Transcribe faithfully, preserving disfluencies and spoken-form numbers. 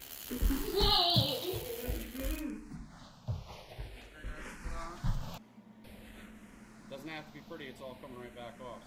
Doesn't have to be pretty, it's all coming right back off.